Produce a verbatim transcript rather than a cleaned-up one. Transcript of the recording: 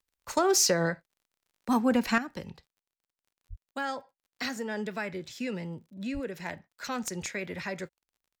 closer, what would have happened? Well, as an undivided human, you would have had concentrated hydro